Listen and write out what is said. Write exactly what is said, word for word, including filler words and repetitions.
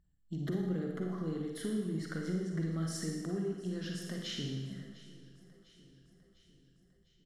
и доброе пухлое лицо ее исказилось гримасой боли и ожесточения.